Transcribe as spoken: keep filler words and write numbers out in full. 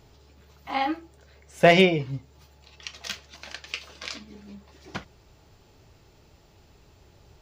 M सही।